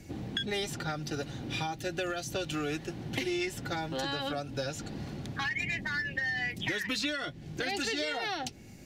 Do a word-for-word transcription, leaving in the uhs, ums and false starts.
Please come to the Heart at the Resto Druid. Please come Hello? to the front desk. Heart is on the chat. There's Bashir. There's, There's Bashir. Bashir.